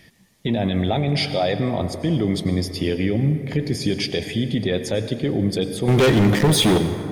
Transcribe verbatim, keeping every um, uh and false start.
In einem langen Schreiben ans Bildungsministerium kritisiert Steffi die derzeitige Umsetzung der Inklusion.